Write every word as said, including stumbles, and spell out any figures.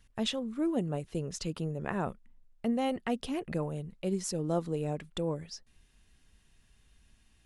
I shall ruin my things taking them out, and then I can't go in, it is so lovely out of doors.